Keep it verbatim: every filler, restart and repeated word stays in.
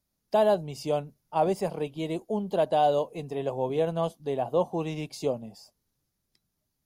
Tal admisión a veces requiere un tratado entre los gobiernos de las dos jurisdicciones.